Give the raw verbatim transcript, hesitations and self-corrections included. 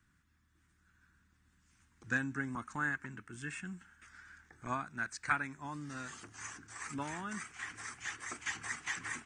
Then bring my clamp into position. Right, and that's cutting on the line.